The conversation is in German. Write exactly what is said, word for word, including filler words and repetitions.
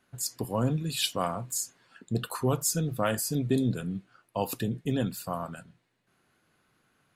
bräunlich-schwarz mit kurzen weißen Binden auf den Innenfahnen.